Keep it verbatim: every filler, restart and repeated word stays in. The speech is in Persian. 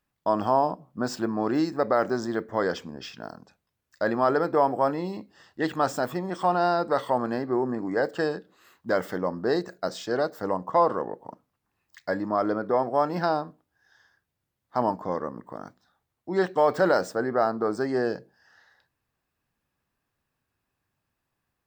آنها مثل مرید و برده زیر پایش می نشینند. علی معلم دامغانی یک مثنوی می خواند و خامنه‌ای به او می گوید که در فلان بیت از شعرت فلان کار را بکن. علی معلم دامغانی هم همان کار را می کند. او یک قاتل است، ولی به اندازه